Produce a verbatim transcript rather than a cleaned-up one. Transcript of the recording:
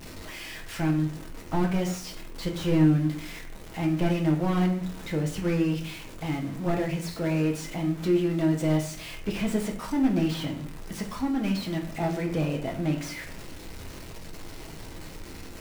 from August to June, and getting a one to a three, and what are his grades, and do you know this? Because it's a culmination. It's a culmination of every day that makes